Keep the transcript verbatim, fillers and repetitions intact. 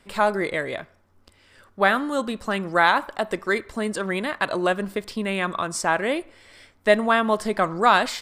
Calgary area. Wham will be playing Wrath at the Great Plains Arena at eleven fifteen a m on Saturday. Then Wham will take on Rush